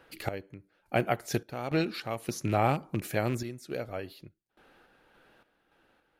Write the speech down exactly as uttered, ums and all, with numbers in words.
ein akzeptabel scharfes Nah- und Fernsehen zu erreichen.